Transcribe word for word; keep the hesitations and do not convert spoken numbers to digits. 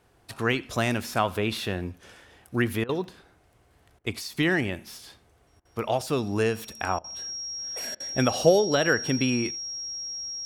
great plan of salvation revealed, experienced, but also lived out. And the whole letter can be